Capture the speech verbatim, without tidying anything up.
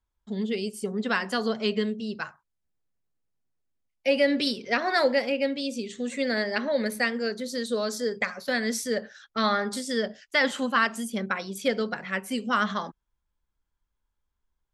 同学一起，我们就把它叫做 A 跟 B 吧。A 跟 B， 然后呢，我跟 A 跟 B 一起出去呢，然后我们三个就是说是打算的是，嗯、呃，就是在出发之前把一切都把它计划好。